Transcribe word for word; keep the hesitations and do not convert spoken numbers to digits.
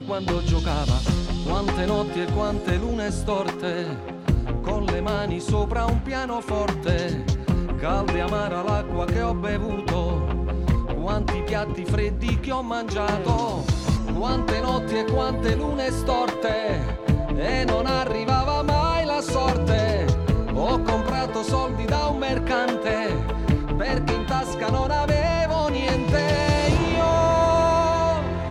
Quando giocava, quante notti e quante lune storte, con le mani sopra un pianoforte, calda e amara l'acqua che ho bevuto, quanti piatti freddi che ho mangiato, quante notti e quante lune storte, e non arrivava mai la sorte. Ho comprato soldi da un mercante, perché in tasca non avevo niente.